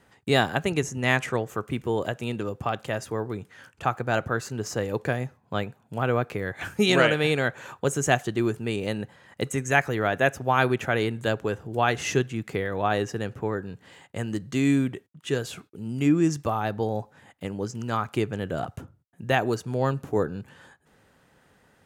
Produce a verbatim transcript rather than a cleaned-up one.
Yeah, I think it's natural for people at the end of a podcast where we talk about a person to say, okay, like, why do I care? You know right. what I mean? Or what's this have to do with me? And it's exactly right. That's why we try to end up with, why should you care? Why is it important? And the dude just knew his Bible and was not giving it up. That was more important